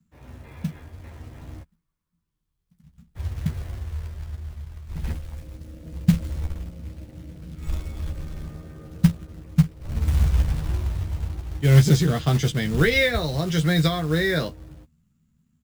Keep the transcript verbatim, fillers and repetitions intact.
You know, it says you're a Huntress main. Real! Huntress mains aren't real!